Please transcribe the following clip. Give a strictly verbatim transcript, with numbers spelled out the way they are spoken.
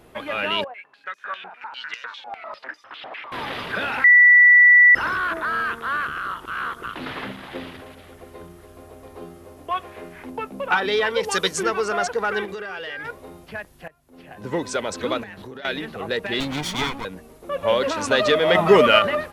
Ali. Dokąd idziesz? Ale ja nie chcę być znowu zamaskowanym góralem. Dwóch zamaskowanych górali to lepiej niż jeden. Chodź, znajdziemy Meguna.